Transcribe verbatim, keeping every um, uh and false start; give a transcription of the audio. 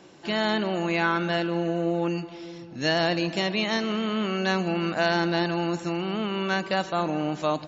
كانوا يعملون ذلك بأنهم آمنوا ثم كفروا